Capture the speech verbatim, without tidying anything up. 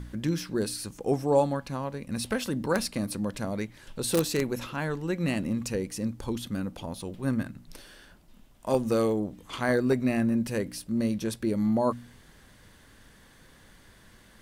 reduce risks of overall mortality, and especially breast cancer mortality associated with higher lignan intakes in postmenopausal women. Although higher lignan intakes may just be a marker